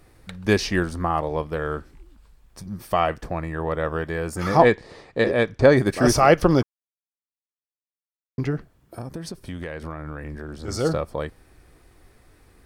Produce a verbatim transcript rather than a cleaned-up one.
this year's model of their five twenty or whatever it is. And How, it, it, it, it tell you the truth. Aside from the Ranger? Uh, there's a few guys running Rangers and stuff like